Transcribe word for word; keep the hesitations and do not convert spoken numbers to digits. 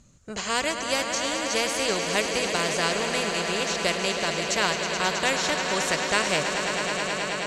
भारत या चीन जैसे उभरते बाजारों में निवेश करने का विचार आकर्षक हो सकता है।